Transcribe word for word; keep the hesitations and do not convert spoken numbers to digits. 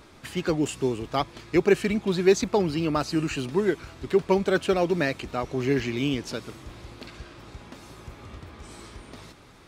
Fica gostoso, tá? Eu prefiro inclusive esse pãozinho macio do cheeseburger do que o pão tradicional do Mac, tá? Com gergelim, etcétera.